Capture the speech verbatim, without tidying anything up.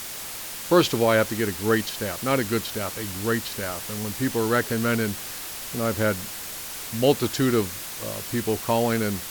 First of all, I have to get a great staff, not a good staff, a great staff. And when people are recommending, you know, I've had multitude of uh, people calling and